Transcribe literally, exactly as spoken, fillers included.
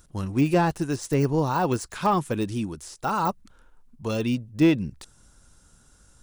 When we got to the stable, I was confident he would stop, but he didn't.